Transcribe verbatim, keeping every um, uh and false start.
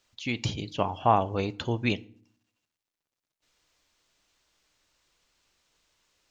具体转化为突变。